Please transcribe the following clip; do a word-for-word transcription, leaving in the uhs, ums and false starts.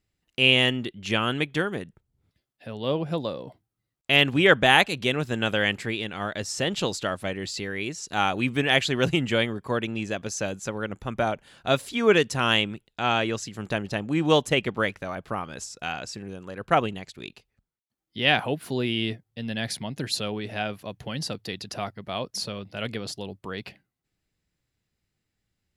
And John McDermott. Hello, hello. And we are back again with another entry in our Essential Starfighter series. Uh, we've been actually really enjoying recording these episodes, so we're going to pump out a few at a time. Uh, you'll see from time to time. We will take a break, though, I promise, uh, sooner than later, probably next week. Yeah, hopefully in the next month or so we have a points update to talk about, so that'll give us a little break.